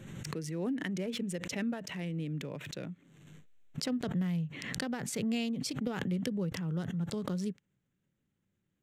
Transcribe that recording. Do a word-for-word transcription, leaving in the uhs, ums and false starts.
Diskussion, an der ich im September teilnehmen durfte. Trong tập này, các bạn sẽ nghe những trích đoạn đến từ buổi thảo luận mà tôi có dịp